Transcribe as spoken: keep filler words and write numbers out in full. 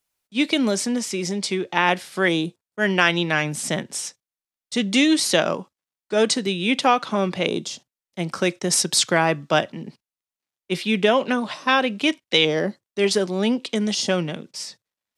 you can listen to Season two ad-free for ninety-nine cents. To do so, go to the UTalk homepage and click the subscribe button. If you don't know how to get there, there's a link in the show notes.